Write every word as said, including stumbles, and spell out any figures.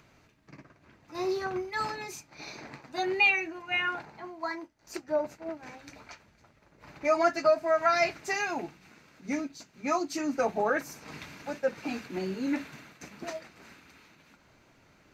And you'll notice the merry-go-round and want to go for a ride. He'll want to go for a ride too. You, you'll choose the horse with the pink mane. Okay.